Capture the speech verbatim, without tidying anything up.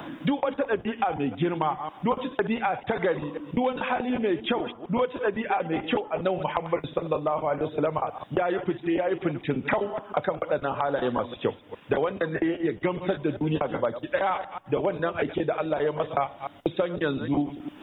duk wata ɗabi'a mai girma, duk wata ɗabi'a ta gari, duk wani hali mai kyau, duk wata ɗabi'a mai kyau annabi Muhammad sallallahu alaihi wasallam ya yi fice ya yi fintinkau akan waɗannan halaye masu kyau. Da wannan ne ya gamsar da duniya gabaki ɗaya da wannan aike da Allah ya masa. Kusan yanzu